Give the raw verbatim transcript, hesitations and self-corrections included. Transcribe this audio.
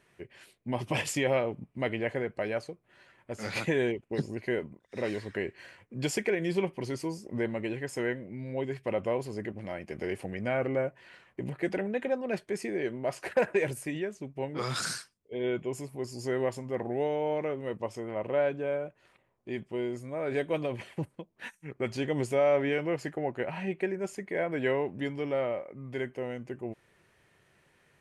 Más parecía maquillaje de payaso. Así Ajá. que, pues dije, rayos, ok. Yo sé que al inicio los procesos de maquillaje se ven muy disparatados, así que pues nada, intenté difuminarla. Y pues que terminé creando una especie de máscara de arcilla, supongo. Ah, Eh, entonces pues usé bastante rubor, me pasé de la raya. Y pues nada, ya cuando la chica me estaba viendo, así como que, ay, qué linda estoy quedando. Yo viéndola directamente